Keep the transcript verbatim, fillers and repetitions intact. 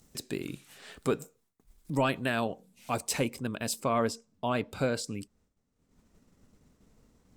be. But right now, I've taken them as far as I personally